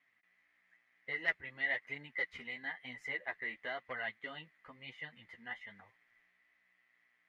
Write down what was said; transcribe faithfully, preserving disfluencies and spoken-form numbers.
Es la primera clínica chilena en ser acreditada por la Joint Commission International.